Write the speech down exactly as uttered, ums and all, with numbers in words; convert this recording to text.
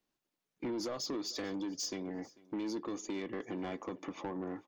He was also a standard singer, musical theatre and nightclub performer.